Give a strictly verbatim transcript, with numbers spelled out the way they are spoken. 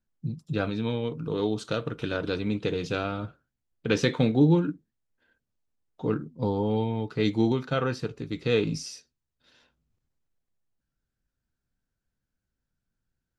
Ya mismo lo voy a buscar porque la verdad sí me interesa. Crece con Google. Col- oh, ok, Google Carrier Certificates.